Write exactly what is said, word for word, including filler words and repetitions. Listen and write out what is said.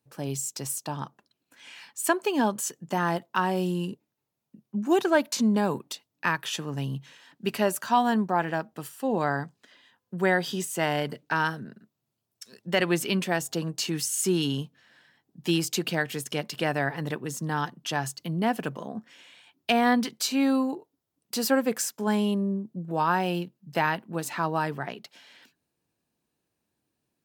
place to stop. Something else that I would like to note, actually, because Colin brought it up before, where he said um, that it was interesting to see these two characters get together and that it was not just inevitable. And to to sort of explain why that was how I write.